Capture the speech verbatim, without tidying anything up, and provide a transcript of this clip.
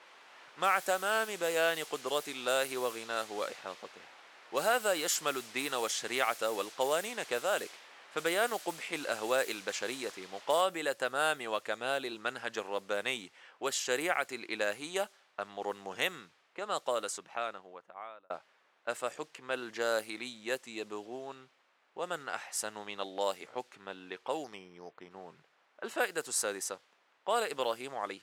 مع تمام بيان قدرة الله وغناه وإحاطته. وهذا يشمل الدين والشريعة والقوانين كذلك، فبيان قبح الأهواء البشرية مقابل تمام وكمال المنهج الرباني والشريعة الإلهية أمر مهم، كما قال سبحانه وتعالى: أفحكم الجاهلية يبغون ومن أحسن من الله حكما لقوم يوقنون. الفائدة السادسة: قال إبراهيم عليه